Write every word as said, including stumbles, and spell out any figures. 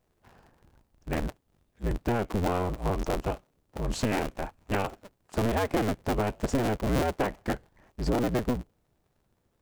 niin, niin tämä kuva on, on, tota, on sieltä. Ja se oli häkellyttävää, että siellä kun lätäkkö, niin se oli niin kuin